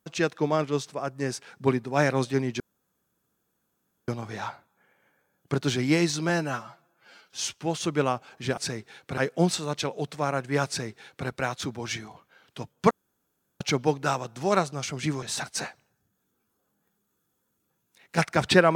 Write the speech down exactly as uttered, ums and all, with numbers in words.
začiatku manželstva a dnes boli dvaja rozdielní Johnovia. Pretože jej zmena spôsobila, že aj on sa začal otvárať viacej pre prácu Božiu. To prvé, čo Boh dáva dôraz v našom živote, je srdce. Katka, včera